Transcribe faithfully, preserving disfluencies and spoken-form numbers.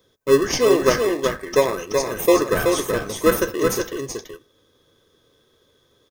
Original record drawings and photographs from the Griffith Institute.